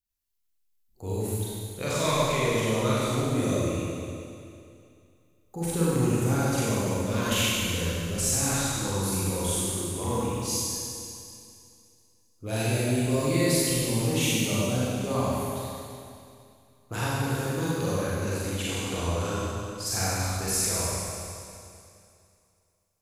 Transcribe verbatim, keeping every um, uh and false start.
گفت بخواه که اجابت خوب یابی. گفتم بوالفتح را با مشک دیدم و سخت نازیبا ستوربانی است و اگر می بایست که مالشی یابد یافت و حق خدمت دارد نزدیک خداوند سخت بسیار.